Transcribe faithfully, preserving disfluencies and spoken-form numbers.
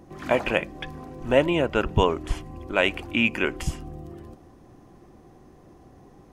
attract many other birds like egrets.